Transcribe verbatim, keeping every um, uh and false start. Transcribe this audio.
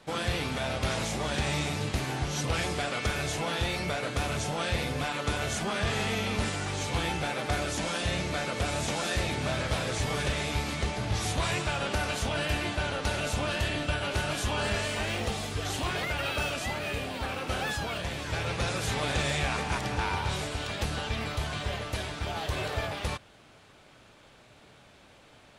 Swing, batter, batter, swing. Swing, batter, batter, swing. Batter, batter, swing. Batter, batter, swing. Swing, batter, batter, swing. Batter, batter, swing. Batter, batter, swing. Swing, batter, batter, swing. Batter, batter, swing. Batter, batter, swing. Swing, batter, batter, swing. Batter, batter, swing. Batter, batter, swing.